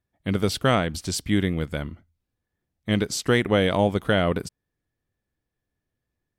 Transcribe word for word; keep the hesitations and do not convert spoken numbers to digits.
and the scribes disputing with them. And straightway all the crowd